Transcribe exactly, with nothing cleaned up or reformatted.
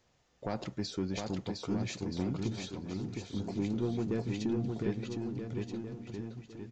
Quatro pessoas estão tocando instrumentos, incluindo uma mulher vestida de preto.